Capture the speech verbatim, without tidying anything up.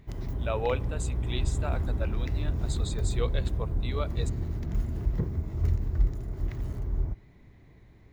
La Volta Ciclista a Catalunya, associació esportiva